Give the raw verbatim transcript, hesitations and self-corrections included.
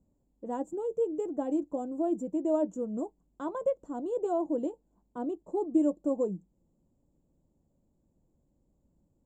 রাজনৈতিকদের গাড়ির কনভয় যেতে দেওয়ার জন্য আমাদের থামিয়ে দেওয়া হলে আমি খুব বিরক্ত হই।